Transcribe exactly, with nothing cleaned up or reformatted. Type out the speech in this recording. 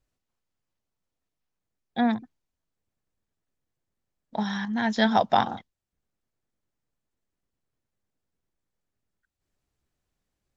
嗯，哇，那真好棒啊！